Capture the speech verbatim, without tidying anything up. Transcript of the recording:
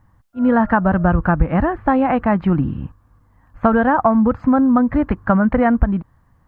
Inilah kabar baru K B R, saya Eka Juli. Saudara Ombudsman mengkritik Kementerian Pendidikan